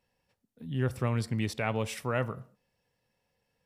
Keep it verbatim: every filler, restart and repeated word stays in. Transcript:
your throne is going to be established forever.